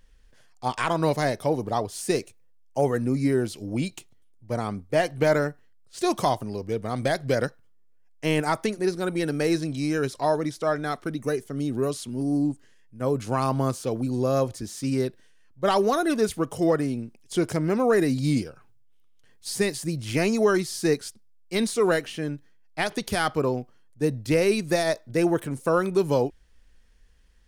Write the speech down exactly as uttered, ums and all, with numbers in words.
Uh, I don't know if I had COVID, but I was sick over New Year's week. But I'm back better. Still coughing a little bit, but I'm back better. And I think that it's going to be an amazing year. It's already starting out pretty great for me. Real smooth, no drama. So we love to see it. But I want to do this recording to commemorate a year since the January sixth insurrection at the Capitol, the day that they were conferring the vote.